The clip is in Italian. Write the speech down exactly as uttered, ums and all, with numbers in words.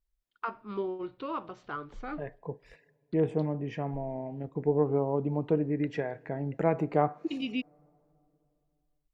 Ah, molto, abbastanza. Ecco, io sono, diciamo, mi occupo proprio di motori di ricerca. In pratica, Quindi di